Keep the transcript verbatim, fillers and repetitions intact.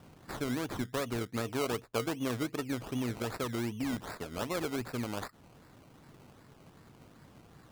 Все ночью падают на город, подобно выпрыгнувшему из засады убийце, наваливаются на мост.